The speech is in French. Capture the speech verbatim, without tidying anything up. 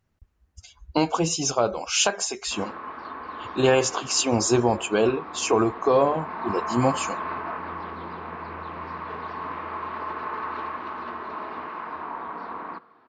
On précisera dans chaque section les restrictions éventuelles sur le corps ou la dimension.